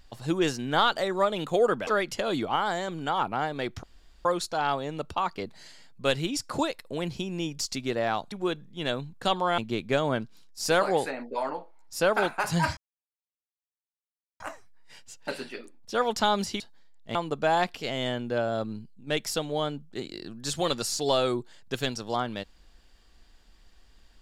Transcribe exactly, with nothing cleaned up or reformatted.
who is not a running quarterback. I tell you, I am not. I am a pro style in the pocket, but he's quick when he needs to get out. He would, you know, come around and get going. Several, like Sam Darnold. Several. That's a joke. Several times he on the back and um, make someone, just one of the slow defensive linemen.